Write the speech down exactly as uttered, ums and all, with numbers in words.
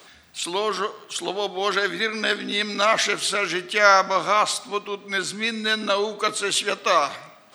Слово Боже вірне, в нім наше все життя, багатство тут незмінне, наука – це свята.